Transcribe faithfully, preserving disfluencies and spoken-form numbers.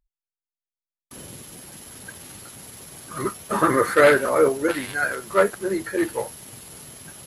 I'm afraid I already know a great many people